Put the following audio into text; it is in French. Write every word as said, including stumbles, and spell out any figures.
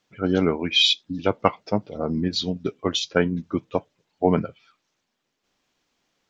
Impériale russe, il appartint à la maison de Holstein-Gottorp-Romanov.